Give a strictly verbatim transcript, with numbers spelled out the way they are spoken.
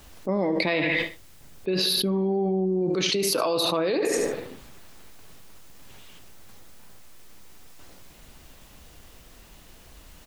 Oh, okay. Bist du, bestehst du aus Holz?